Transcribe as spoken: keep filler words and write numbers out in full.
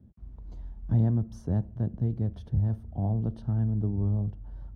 I am upset that they get to have all the time in the world